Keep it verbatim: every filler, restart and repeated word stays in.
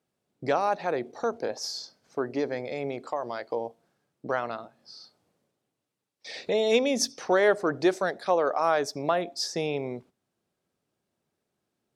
God had a purpose for giving Amy Carmichael brown eyes. Amy's prayer for different color eyes might seem